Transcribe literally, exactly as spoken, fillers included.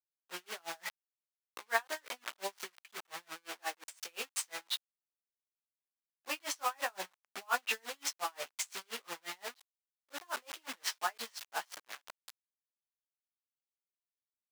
we are rather impulsive people in the United States, and we decide on long journeys by sea or land without making the slightest fuss about it.